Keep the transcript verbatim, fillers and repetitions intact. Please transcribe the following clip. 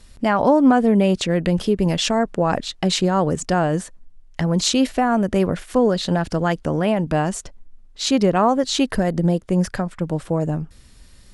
Now, Old Mother Nature had been keeping a sharp watch, as she always does, and when she found that they were foolish enough to like the land best, she did all that she could to make things comfortable for them.